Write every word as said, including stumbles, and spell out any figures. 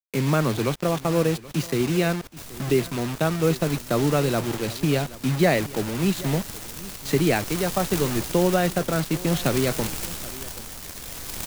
en manos de los trabajadores y se irían desmontando esa dictadura de la burguesía, y ya el comunismo sería aquella fase donde toda esta transición se había completado.